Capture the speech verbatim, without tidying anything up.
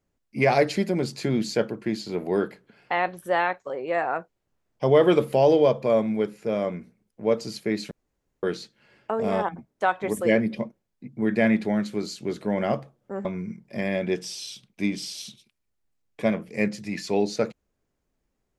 Yeah, I treat them as two separate pieces of work. Exactly. Yeah. However, the follow-up um with um what's his face from Force, Oh yeah. um Doctor where Sleep. Danny Tor where Danny Torrance was was grown up. Mhm. Um and it's these kind of entity soul sucking